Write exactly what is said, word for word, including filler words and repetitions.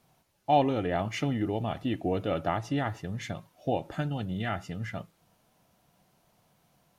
奥勒良生于罗马帝国的达西亚行省或潘诺尼亚行省。